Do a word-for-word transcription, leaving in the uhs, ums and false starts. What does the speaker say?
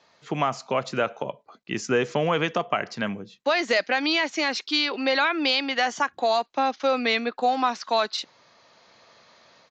foi o mascote da Copa? Que isso daí foi um evento à parte, né, Moody? Pois é, pra mim, assim, acho que o melhor meme dessa Copa foi o meme com o mascote